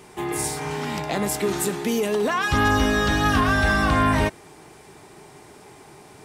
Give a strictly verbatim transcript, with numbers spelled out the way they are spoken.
And it's good to be alive.